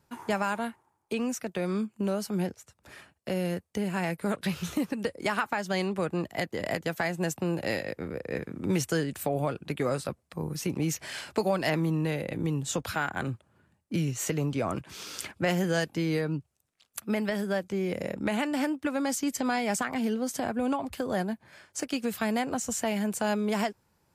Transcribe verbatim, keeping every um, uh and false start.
Jeg var der. Ingen skal dømme noget som helst. Øh, det har jeg gjort rigtigt. Jeg har faktisk været inde på den, at, at jeg faktisk næsten øh, øh, mistede et forhold. Det gjorde jeg så på sin vis. På grund af min, øh, min sopran i Celine Dion. Hvad hedder det... Øh, Men hvad hedder det? Men han, han blev ved med at sige til mig, at jeg sang af helvedes til, og jeg blev enormt ked af det. Så gik vi fra hinanden, og så sagde han så, jeg har